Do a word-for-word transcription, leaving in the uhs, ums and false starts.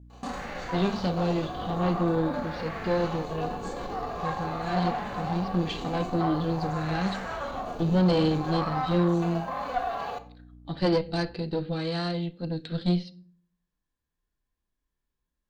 C'est-à-dire que ça va, je travaille dans le secteur de, de voyage et de tourisme, je travaille pour une agence de voyage. On vend des billets d'avion, on fait des packs de voyage pour le tourisme.